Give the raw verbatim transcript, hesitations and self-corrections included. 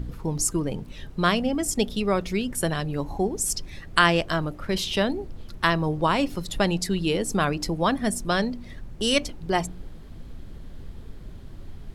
homeschooling. My name is Nikki Rodriguez and I'm your host. I am a Christian. I'm a wife of twenty-two years, married to one husband, eight blessed